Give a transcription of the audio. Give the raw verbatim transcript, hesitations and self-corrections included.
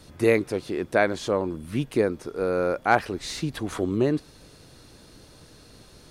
Ik denk dat je tijdens zo'n weekend uh, eigenlijk ziet hoeveel mensen